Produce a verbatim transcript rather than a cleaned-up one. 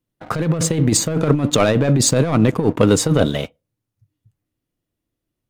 ପାଖରେ ବସାଇ ବିଷୟକର୍ମ ଚଳାଇବା ବିଷୟରେ ଅନେକ ଉପଦେଶ ଦେଲେ।